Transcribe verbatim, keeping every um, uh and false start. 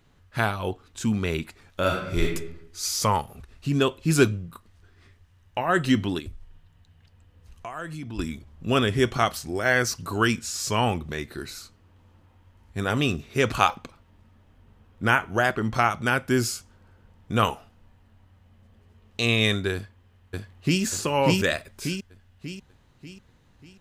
how to make a hit song. He know he's a arguably, arguably one of hip hop's last great song makers. And I mean hip hop, not rap and pop, not this. No. And he saw he, that. He, he, he, he,